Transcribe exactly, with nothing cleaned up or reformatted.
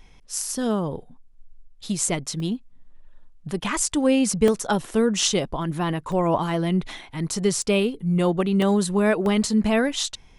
"So," he said to me, "the castaways built a third ship on Vanikoro Island, and to this day nobody knows where it went and perished?"